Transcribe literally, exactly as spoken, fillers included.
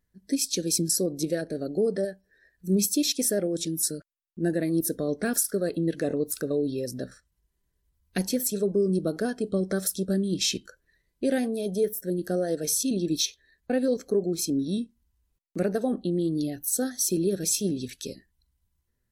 тысяча восемьсот девятого года в местечке Сорочинцах на границе Полтавского и Миргородского уездов. Отец его был небогатый полтавский помещик, и раннее детство Николай Васильевич провел в кругу семьи в родовом имении отца селе Васильевке.